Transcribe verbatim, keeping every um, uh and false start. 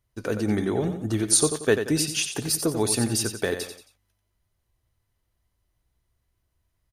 один миллион девятьсот пять тысяч триста восемьдесят пять.